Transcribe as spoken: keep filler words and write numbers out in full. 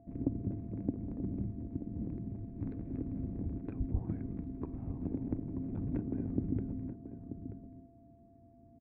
The warm glow of the moon.